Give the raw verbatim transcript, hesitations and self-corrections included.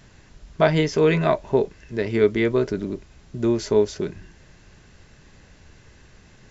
but he is holding out hope that he will be able to do do so soon